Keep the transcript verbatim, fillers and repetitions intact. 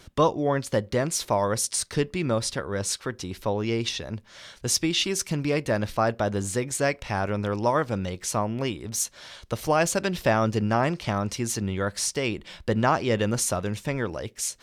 but warns that dense forests could be most at risk for defoliation. The species can be identified by the zigzag pattern their larva makes on leaves. The flies have been found in nine counties in New York State, but not yet in the southern Finger Lakes.